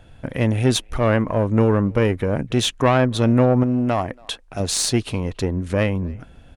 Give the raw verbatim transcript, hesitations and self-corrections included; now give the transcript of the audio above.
in his poem of Norumbega, describes a Norman knight as seeking it in vain.